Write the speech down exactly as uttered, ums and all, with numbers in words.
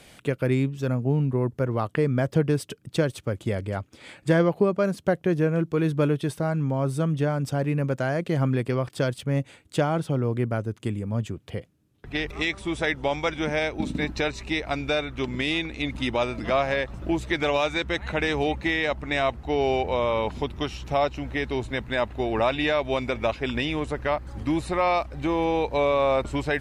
के करीब Rangoon road पर वाक़े मेथोडिस्ट चर्च पर किया गया। जय वक़ूअ पर inspector general police Balochistan Mauzam जा अंसारी ने बताया कि हमले के वक्त चर्च में चार सौ लोग इबादत के लिए मौजूद थे कि एक सुसाइड बॉम्बर जो है उसने चर्च के अंदर जो मेन इनकी इबादतगाह है उसके दरवाजे पे खड़े होके अपने आप को खुदकुश था, चूंकि तो उसने अपने आप को उड़ा लिया, वो अंदर दाखिल नहीं हो सका। दूसरा जो सुसाइड